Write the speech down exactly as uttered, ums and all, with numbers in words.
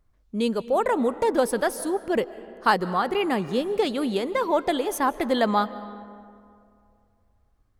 நீங்க போடுற முட்டை தோசை தான் சூப்பர். அது மாதிரி நான் எங்கேயும் எந்த ஹோட்டல்லயும் சாப்பிட்டது இல்லம்மா.